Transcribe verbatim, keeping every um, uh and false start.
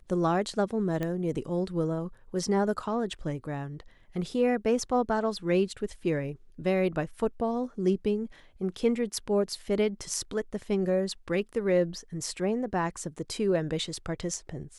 The large level meadow near the old willow was now the college playground, and here baseball battles raged with fury, varied by football, leaping, and kindred sports fitted to split the fingers, break the ribs, and strain the backs of the two ambitious participants.